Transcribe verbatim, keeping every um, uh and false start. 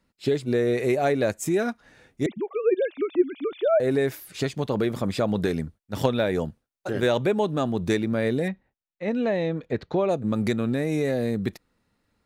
שיש ל-איי איי להציע, יש בו כרגע שלושים ושלושה אלף שש מאות ארבעים וחמישה מודלים, נכון להיום. כן. והרבה מאוד מהמודלים האלה, אין להם את כל המנגנוני